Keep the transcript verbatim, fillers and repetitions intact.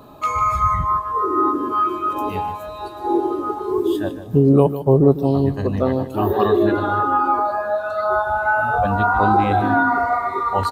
Lock खोलो तो पता नहीं। पंजे खोल दिए हैं।